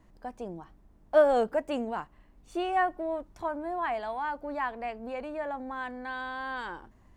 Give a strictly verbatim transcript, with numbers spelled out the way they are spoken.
ก็จริงว่ะเออก็จริงว่ะเชี่ยกูทนไม่ไหวแล้วว่ากูอยากแดกเบียร์ที่เยอรมันนะ